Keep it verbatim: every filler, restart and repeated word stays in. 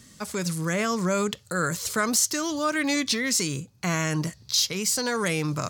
Off with Railroad Earth from Stillwater, New Jersey, and Chasing a Rainbow.